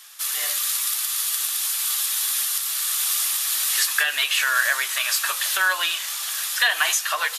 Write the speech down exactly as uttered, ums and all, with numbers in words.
Then just got to make sure everything is cooked thoroughly. It's got a nice color to